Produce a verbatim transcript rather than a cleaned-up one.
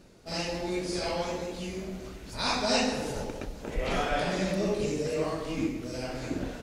Thankful we say, oh, ain't they cute? I'm thankful for them. Right. I mean, look, they are cute, but I mean,